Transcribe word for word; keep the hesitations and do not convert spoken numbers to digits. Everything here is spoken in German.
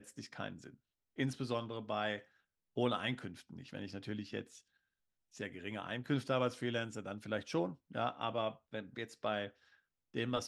letztlich keinen Sinn. Insbesondere bei hohen Einkünften nicht. Wenn ich natürlich jetzt sehr geringe Einkünfte habe als Freelancer, dann vielleicht schon. Ja, aber wenn jetzt bei dem, was